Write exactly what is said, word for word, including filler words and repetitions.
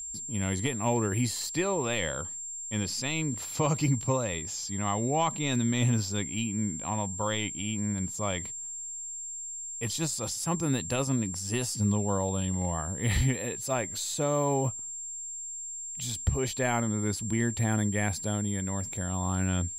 you know, he's getting older. He's still there in the same fucking place. You know, I walk in, the man is like eating on a break, eating, and it's like, it's just a, something that doesn't exist in the world anymore. It's like so just pushed out into this weird town in Gastonia, North Carolina.